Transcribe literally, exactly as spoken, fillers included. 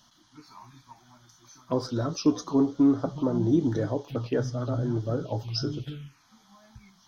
Aus Lärmschutzgründen hat man neben der Hauptverkehrsader einen Wall aufgeschüttet.